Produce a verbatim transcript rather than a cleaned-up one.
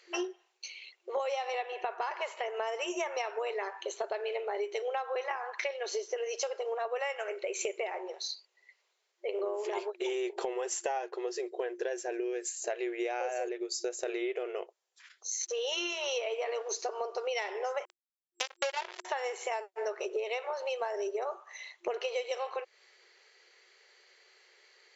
Voy a ver a mi papá, que está en Madrid, y a mi abuela, que está también en Madrid. Tengo una abuela, Ángel, no sé si te lo he dicho, que tengo una abuela de noventa y siete años. Tengo una abuela. ¿Y cómo está? ¿Cómo se encuentra de salud? ¿Está aliviada? Pues, ¿le gusta salir o no? Sí, a ella le gusta un montón. Mira, no me... está deseando que lleguemos mi madre y yo, porque yo llego con